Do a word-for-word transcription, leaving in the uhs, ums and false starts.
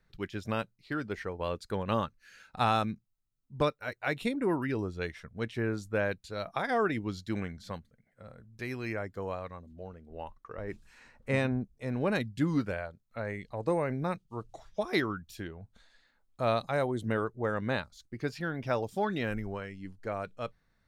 which is not hear the show while it's going on. Um, but I, I came to a realization, which is that uh, I already was doing something. Uh, daily, I go out on a morning walk, right? And and when I do that, I although I'm not required to, uh, I always wear a mask. Because here in California, anyway, you've got up